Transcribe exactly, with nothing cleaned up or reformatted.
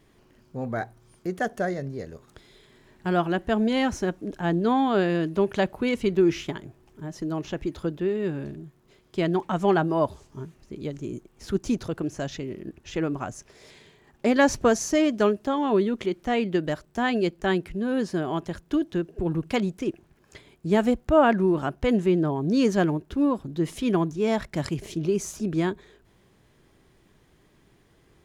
Bon, bah, et ta taille, Annie, alors? Alors, la première, c'est un nom, euh, donc la couef et deux chiens. Hein, c'est dans le chapitre deux, euh, qui est un nom avant la mort. Hein. Il y a des sous-titres comme ça chez, chez le Mraz. Elle a se passé dans le temps où il y a que les tailles de Bertagne et Taille-Kneuse en terre toute pour la qualité. Il n'y avait pas à Lourdes, à Penvenant, ni les alentours, de filandières carré filé si bien